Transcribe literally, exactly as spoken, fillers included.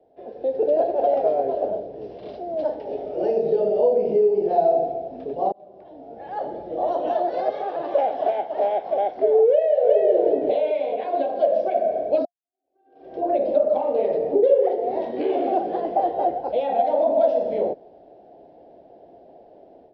Ladies and gentlemen, over here we have the boss. Hey, that was a good trick. Was we're gonna kill Conrad. Hey, I got one question for you.